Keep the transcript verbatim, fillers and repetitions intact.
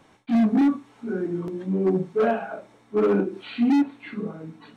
He looks like a little bat, but she's trying to